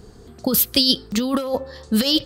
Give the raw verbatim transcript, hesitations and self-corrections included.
కుస్తీ, judo, wait